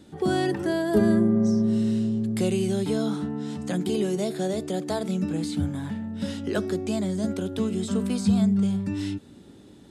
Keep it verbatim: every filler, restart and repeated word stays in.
Puertas. Querido yo, tranquilo y deja de tratar de impresionar. Lo que tienes dentro tuyo es suficiente.